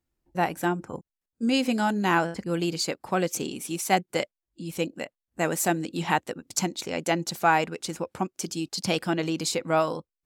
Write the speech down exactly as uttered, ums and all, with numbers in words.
that example. Moving on now to your leadership qualities, you said that you think that there were some that you had that were potentially identified, which is what prompted you to take on a leadership role.